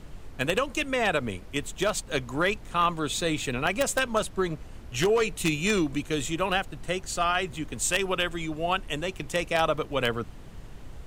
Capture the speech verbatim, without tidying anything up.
And they don't get mad at me. It's just a great conversation. And I guess that must bring joy to you because you don't have to take sides. You can say whatever you want, and they can take out of it whatever.